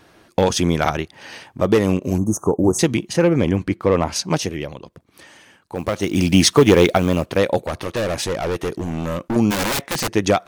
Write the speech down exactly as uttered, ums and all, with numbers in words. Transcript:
o similari. Va bene un, un disco U S B, sarebbe meglio un piccolo N A S, ma ci arriviamo dopo. Comprate il disco, direi almeno tre o quattro tera, se avete un, un Mac siete già